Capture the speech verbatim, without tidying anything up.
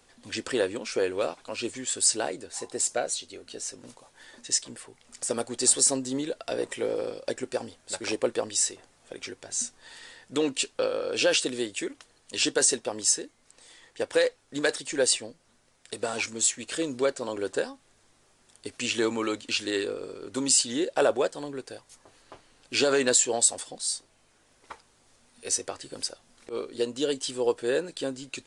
Donc j'ai pris l'avion, je suis allé le voir. Quand j'ai vu ce slide, cet espace, j'ai dit ok, c'est bon, quoi. C'est ce qu'il me faut. Ça m'a coûté soixante-dix mille avec le, avec le permis, parce que j'ai pas le permis C. Il fallait que je le passe. Donc euh, j'ai acheté le véhicule, et j'ai passé le permis C. Puis après, l'immatriculation, eh ben, je me suis créé une boîte en Angleterre, et puis je l'ai homologué, je l'ai euh, domicilié à la boîte en Angleterre. J'avais une assurance en France, et c'est parti comme ça. Il euh, y a une directive européenne qui indique que